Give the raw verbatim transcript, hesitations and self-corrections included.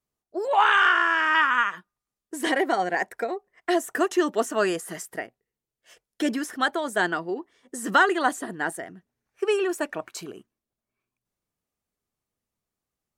Uá! Zareval Radko a skočil po svojej sestre. Keď ju schmatol za nohu, zvalila sa na zem. Chvíľu sa klopčili.